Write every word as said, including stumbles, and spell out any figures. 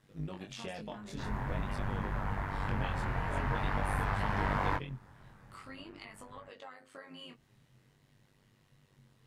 not share boxes ready to go. The next already got thirteen living. Cream, and it's a little bit dark for me.